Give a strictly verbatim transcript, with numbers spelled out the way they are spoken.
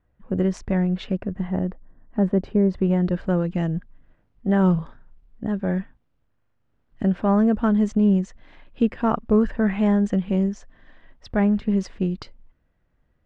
with a despairing shake of the head, as the tears began to flow again. "No, never." And falling upon his knees, he caught both her hands in his, sprang to his feet,